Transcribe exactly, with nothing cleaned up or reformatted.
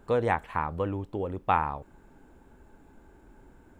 ก็อยากถามว่ารู้ตัวหรือเปล่า